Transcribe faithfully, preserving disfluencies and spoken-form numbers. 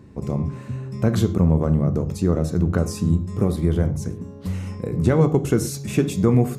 także promowaniu adopcji oraz edukacji prozwierzęcej. Działa poprzez sieć domów